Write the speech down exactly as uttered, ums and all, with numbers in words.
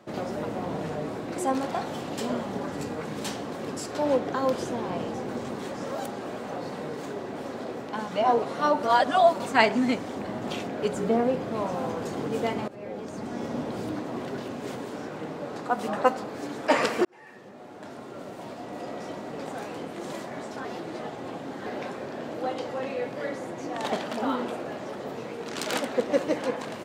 Kasama ta? It's cold outside. Ah, how, how God, no, outside. It's very cold. We're gonna wear this one. Kabigat. What, what are your first uh, thoughts?